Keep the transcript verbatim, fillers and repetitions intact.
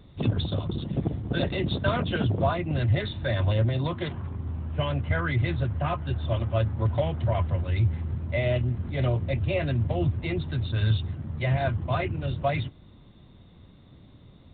ourselves. It's not just Biden and his family. I mean, look at John Kerry, his adopted son, if I recall properly. And, you know, again, in both instances, you have Biden as vice